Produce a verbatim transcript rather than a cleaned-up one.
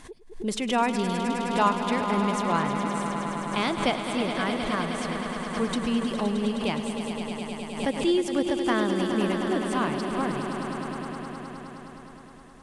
Mister Jardine, Doctor and Miss Riles, Aunt Betsy and Ida Palliser were to be the only guests, but these with the family made a good-sized party.